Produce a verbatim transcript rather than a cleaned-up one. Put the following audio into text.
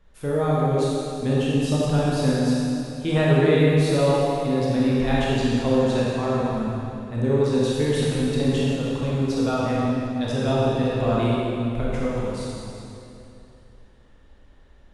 Farragos mentioned sometime since he had arrayed himself in as many patches and colors at Arlington, and there was as fierce a contention of claimants about him as about the dead body of Patroclus.